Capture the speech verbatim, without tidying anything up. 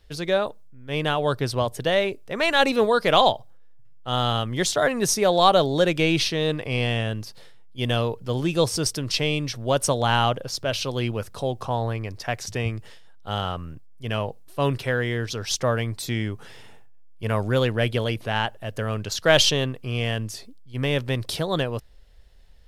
years ago may not work as well today. They may not even work at all. Um, you're starting to see a lot of litigation and, you know, the legal system change what's allowed, especially with cold calling and texting. Um, you know, phone carriers are starting to, you know, really regulate that at their own discretion, and you may have been killing it with